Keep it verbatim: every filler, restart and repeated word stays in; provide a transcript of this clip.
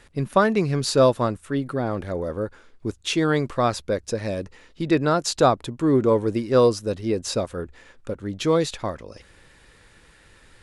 In finding himself on free ground, however, with cheering prospects ahead, he did not stop to brood over the ills that he had suffered, but rejoiced heartily.